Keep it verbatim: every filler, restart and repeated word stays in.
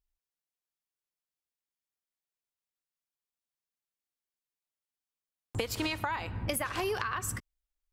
Bitch, give me a fry. Is that how you ask?